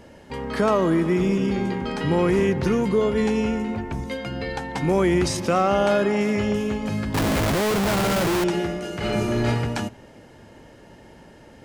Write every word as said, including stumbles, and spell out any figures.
Kao i vi, moji drugovi, moji stari mornari.